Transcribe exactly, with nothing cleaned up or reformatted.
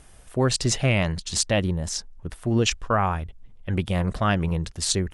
forced his hands to steadiness with foolish pride, and began climbing into the suit.